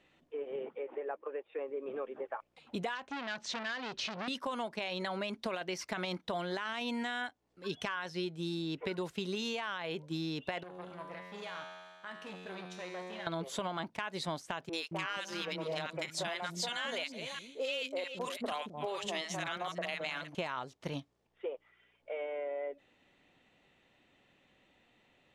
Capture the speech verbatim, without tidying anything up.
e, e della protezione dei minori d'età. I dati nazionali ci dicono che è in aumento l'adescamento online, i casi di pedofilia e di pedopornografia anche in provincia di Latina non sono mancati, sono stati casi venuti all'attenzione nazionale e eh, purtroppo ce ne saranno a breve anche altri. Sì. Eh,